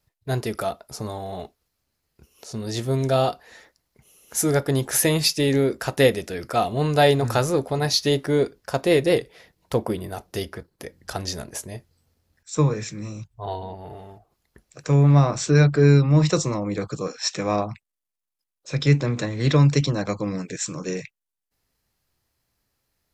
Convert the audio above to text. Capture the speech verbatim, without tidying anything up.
なんていうか、その、その自分が数学に苦戦している過程でというか、問題のうん。数をこなしていく過程で得意になっていくって感じなんですね。そうですね。ああ、あと、まあ、数学もう一つの魅力としては、さっき言ったみたいに理論的な学問ですので、